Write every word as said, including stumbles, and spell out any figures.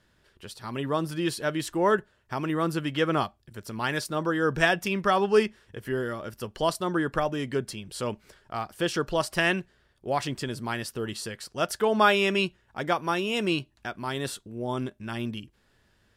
Just how many runs did you, have you scored? How many runs have you given up? If it's a minus number, you're a bad team probably. If you're if it's a plus number, you're probably a good team. So uh, Fisher plus ten. Washington is minus thirty-six. Let's go Miami. I got Miami at minus one ninety.